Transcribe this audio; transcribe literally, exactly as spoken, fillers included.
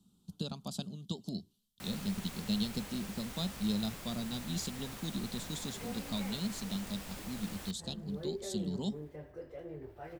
harta rampasan untukku. Ya, yang ketiga. Dan yang ketiga, keempat ialah para nabi sebelumku diutus khusus untuk kaumnya, sedangkan aku diutuskan untuk seluruh